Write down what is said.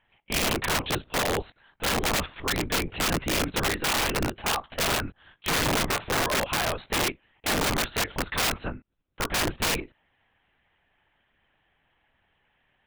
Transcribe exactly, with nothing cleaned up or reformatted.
and coaches polls. They're one of three Big Ten teams to reside in the top ten, joining number four Ohio State and number six Wisconsin. For Penn State,